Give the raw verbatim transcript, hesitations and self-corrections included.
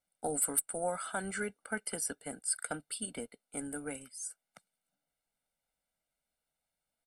Over four hundred participants competed in the race.